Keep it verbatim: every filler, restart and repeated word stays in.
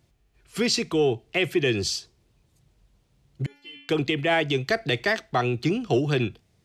Physical evidence. Cần tìm ra những cách để các bằng chứng hữu hình